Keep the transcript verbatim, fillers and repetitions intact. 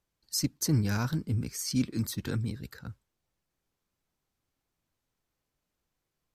Siebzehn Jahren im Exil in Südamerika.